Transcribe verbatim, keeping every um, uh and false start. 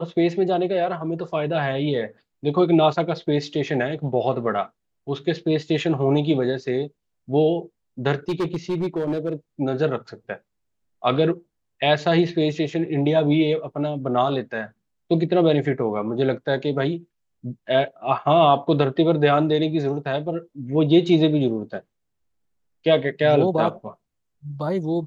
और स्पेस में जाने का यार हमें तो फायदा है ही है। देखो, एक नासा का स्पेस स्टेशन है एक बहुत बड़ा। उसके स्पेस स्टेशन होने की वजह से वो धरती के किसी भी कोने पर नजर रख सकता है। अगर ऐसा ही स्पेस स्टेशन इंडिया भी ये अपना बना लेता है तो कितना बेनिफिट होगा। मुझे लगता है कि भाई ए, हाँ, आपको धरती पर ध्यान देने की जरूरत है, पर वो ये चीजें भी जरूरत है। क्या क्या, क्या वो लगता है बात आपको? भाई वो